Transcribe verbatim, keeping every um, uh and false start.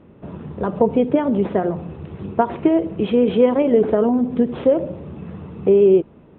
La propriétaire du salon. Parce que j'ai géré le salon toute seule et